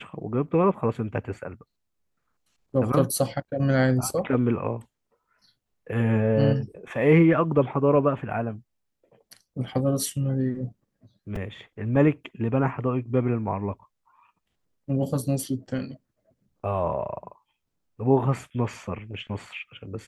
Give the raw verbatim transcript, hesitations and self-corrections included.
وجاوبت غلط خلاص انت هتسأل بقى. لو تمام. اخترت صح هكمل عادي صح؟ هتكمل اه. آه، مم. فايه هي اقدم حضارة بقى في العالم؟ الحضارة السومرية. ماشي. الملك اللي بنى حدائق بابل المعلقة؟ نبوخذ نصر التاني. اه، نبوخذ نصر مش نصر عشان بس